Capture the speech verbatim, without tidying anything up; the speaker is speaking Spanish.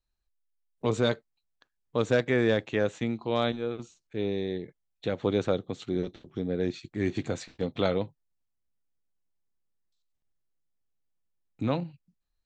O sea, o sea que de aquí a cinco años eh, ya podrías haber construido tu primera edifi- edificación, claro. ¿No?